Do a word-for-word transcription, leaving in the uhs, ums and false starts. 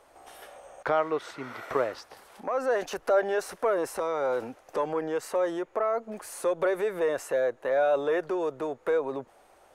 Carlos seemed depressed. Mas a gente está nisso para isso, estamos nisso aí para sobrevivência. É a lei do, do, do